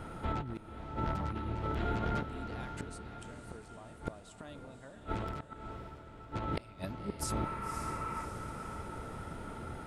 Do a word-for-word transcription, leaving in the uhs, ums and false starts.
lead actress in Jennifer's life by strangling her. And it's